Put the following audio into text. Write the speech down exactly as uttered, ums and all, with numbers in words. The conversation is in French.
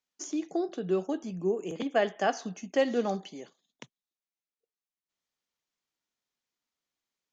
Aussi comte de Rodigo et Rivalta sous tutelle de l'Empire.